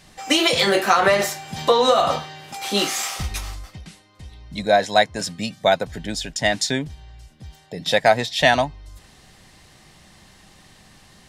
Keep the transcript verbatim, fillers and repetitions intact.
Leave it in the comments below. Peace. You guys like this beat by the producer Tantu? Then check out his channel.